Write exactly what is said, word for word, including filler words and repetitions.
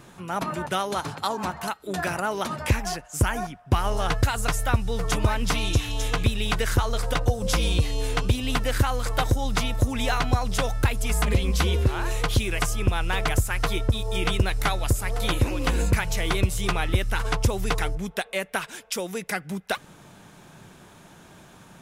Наблюдала, Алмата угорала, как же заебала. Казахстан был Джуманджи, билейді халықты оуджи, билейді халықты холджип, хули амал жоқ қайтесін ренжип. Хиросима, Нагасаки и Ирина Кавасаки. Качаем зима, лето, чё вы как будто это, чё вы как будто